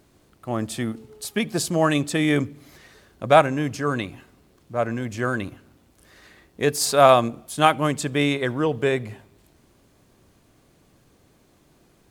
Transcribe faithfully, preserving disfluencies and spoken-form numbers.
going to speak this morning to you about a new journey, about a new journey. It's, um, it's not going to be a real big